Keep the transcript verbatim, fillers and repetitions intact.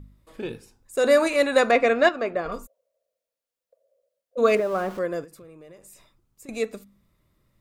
Pissed. So then we ended up back at another McDonald's. Wait in line for another twenty minutes to get the